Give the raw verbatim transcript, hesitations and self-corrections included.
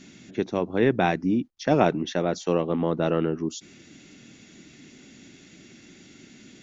کتاب‌های بعدی چقدر می‌شود سراغ مادران روستا؟